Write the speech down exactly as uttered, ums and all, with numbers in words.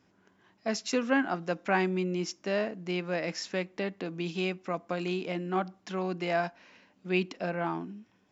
As children of the Prime Minister, they were expected to behave properly and not throw their weight around